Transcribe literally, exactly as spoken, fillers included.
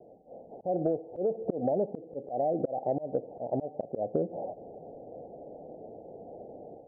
সর্বশ্রেষ্ঠ মানুষ হচ্ছে তারাই যারা আমাদের আমার সাথে আছে